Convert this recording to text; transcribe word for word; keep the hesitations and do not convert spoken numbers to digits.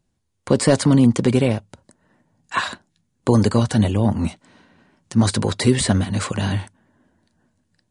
På ett sätt som hon inte begrep. Ah, Bondegatan är lång. Det måste bo tusen människor där.